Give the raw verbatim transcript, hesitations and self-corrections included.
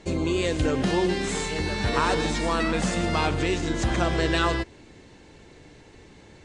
Me in the booth, I just wanna see my visions coming out.